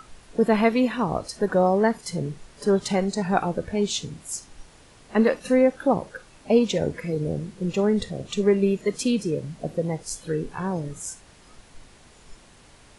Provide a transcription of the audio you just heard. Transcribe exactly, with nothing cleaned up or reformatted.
With a heavy heart the girl left him to attend to her other patients, and at three o'clock Ajo came in and joined her to relieve the tedium of the next three hours.